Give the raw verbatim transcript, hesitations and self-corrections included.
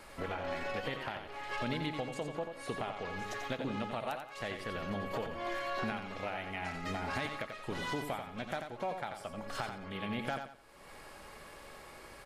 เวลาในประเทศไทยวันนี้มีผมทรงพจน์สุภาผลและคุณนพรัตน์ชัยเฉลิมมงคลนำรายงานมาให้กับคุณผู้ฟังนะครับหัวข้อข่าวสำคัญมีดังนี้ครับ